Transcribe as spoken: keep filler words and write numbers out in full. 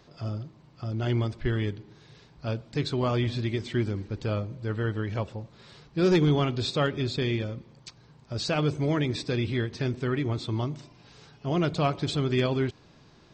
uh, uh, nine-month period. Uh, it takes a while usually to get through them, but uh, they're very, very helpful. The other thing we wanted to start is a, uh, a Sabbath morning study here at ten thirty once a month. I want to talk to some of the elders